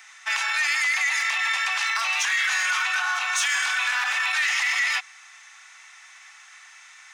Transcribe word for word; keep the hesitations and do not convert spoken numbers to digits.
I'm dreaming about you.